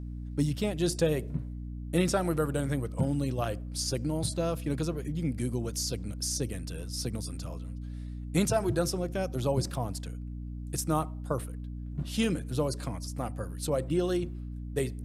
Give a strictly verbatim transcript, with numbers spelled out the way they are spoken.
But you can't just take, anytime we've ever done anything with only like signal stuff, you know, because you can Google what sign, SIGINT is, signals intelligence. Anytime we've done something like that, there's always cons to it. It's not perfect. Human, there's always cons, it's not perfect. So ideally, they